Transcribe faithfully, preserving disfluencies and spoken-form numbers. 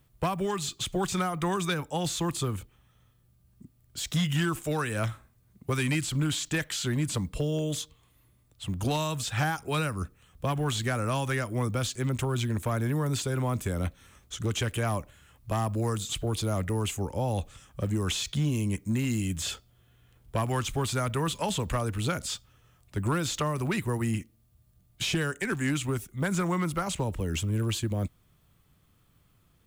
Bob Ward's Sports and Outdoors, they have all sorts of ski gear for you, whether you need some new sticks or you need some poles, some gloves, hat, whatever. Bob Ward's has got it all. They got one of the best inventories you're going to find anywhere in the state of Montana. So go check out Bob Ward's Sports and Outdoors for all of your skiing needs. Bob Ward's Sports and Outdoors also proudly presents the Grizz Star of the Week, where we share interviews with men's and women's basketball players from the University of Montana.